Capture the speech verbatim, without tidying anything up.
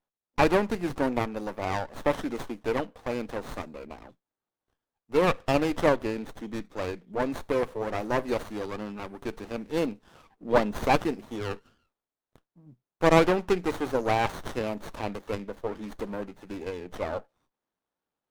I don't think he's going down to Laval, especially this week. They don't play until Sunday now. There are N H L games to be played. One spare forward. I love Jussi Jalonen, and I will get to him in one second here. But I don't think this was a last chance kind of thing before he's demoted to the A H L.